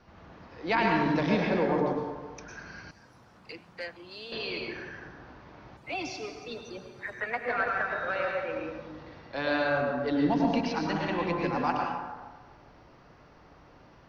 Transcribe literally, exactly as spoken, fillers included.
يعني التغيير حلو برضه. التغيير ماشي يا سيدي، هستناك لما تحب تغير تاني. آه المافن كيكس عندنا حلوه جدا، ابعتلك.